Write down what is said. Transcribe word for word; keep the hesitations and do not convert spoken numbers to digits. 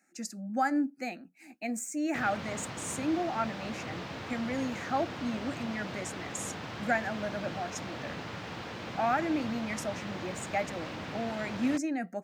just one thing, and see how this single automation can really help you in your business run a little bit more smoother. Automating your social media scheduling or using a book